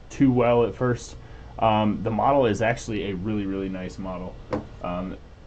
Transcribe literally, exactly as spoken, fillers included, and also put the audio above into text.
too well at first. Um, the model is actually a really, really nice model. Um,